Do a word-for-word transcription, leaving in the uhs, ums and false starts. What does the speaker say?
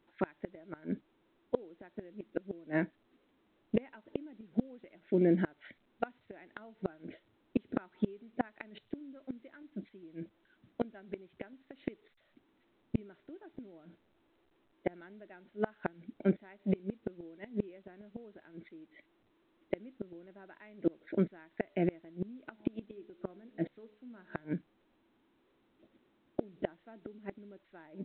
fragte der Mann. Oh, sagte der Mitbewohner. Wer auch immer die Hose erfunden hat, was für ein Aufwand. Ich brauche jeden Tag eine Stunde, um sie anzuziehen. Und dann bin ich ganz verschwitzt. Wie machst du das nur? Der Mann begann zu lachen und zeigte dem Mitbewohner, wie er seine Hose anzieht. Der Mitbewohner war beeindruckt und sagte, er wäre nie auf die Idee gekommen, es so zu machen. Und das war Dummheit Nummer zwei.